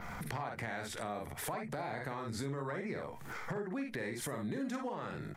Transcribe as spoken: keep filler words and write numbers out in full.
Podcast of Fight Back on Zoomer Radio. Heard weekdays from noon to one.